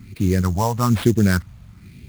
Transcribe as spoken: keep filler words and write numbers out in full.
And a well done, SuperNet.